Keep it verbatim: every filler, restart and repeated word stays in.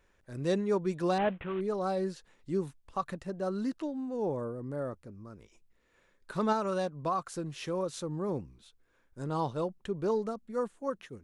And then you'll be glad to realize you've pocketed a little more American money. Come out of that box and show us some rooms, and I'll help to build up your fortune.